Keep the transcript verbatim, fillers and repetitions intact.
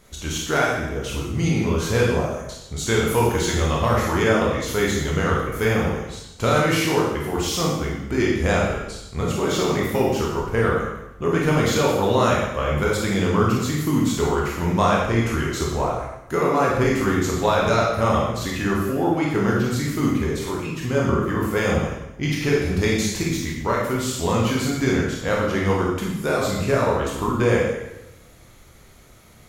distracting us with meaningless headlines instead of focusing on the harsh realities facing American families. Time is short before something big happens, and that's why so many folks are preparing. They're becoming self-reliant by investing in emergency food storage from My Patriot Supply. Go to my patriot supply dot com and secure four-week emergency food kits for each member of your family. Each kit contains tasty breakfasts, lunches, and dinners, averaging over two thousand calories per day.